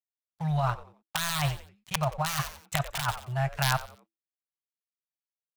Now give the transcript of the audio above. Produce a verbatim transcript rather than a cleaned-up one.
กลัวป้ายที่บอกว่าจะปรับนะครับ